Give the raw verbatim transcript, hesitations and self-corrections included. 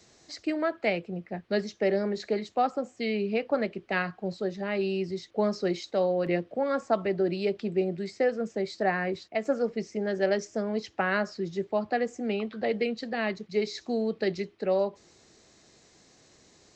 que uma técnica. Nós esperamos que eles possam se reconectar com suas raízes, com a sua história, com a sabedoria que vem dos seus ancestrais. Essas oficinas, elas são espaços de fortalecimento da identidade, de escuta, de troca.